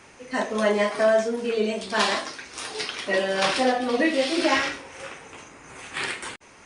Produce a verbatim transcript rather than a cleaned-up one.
खातो आणि आता अजून गेलेले आहेत बारा. तर चला मग भेटूया तुझ्या.